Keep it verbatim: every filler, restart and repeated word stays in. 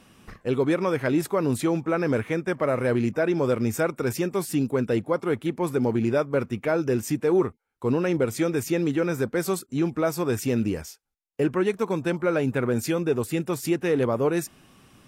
El gobierno de Jalisco anunció un plan emergente para rehabilitar y modernizar trescientos cincuenta y cuatro equipos de movilidad vertical del CITEUR, con una inversión de cien millones de pesos y un plazo de cien días. El proyecto contempla la intervención de doscientos siete elevadores